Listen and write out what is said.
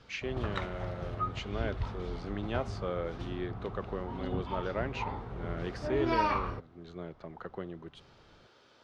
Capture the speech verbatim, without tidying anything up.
Общение начинает заменяться, и то, какое мы его знали раньше, Excel, не знаю, там какой-нибудь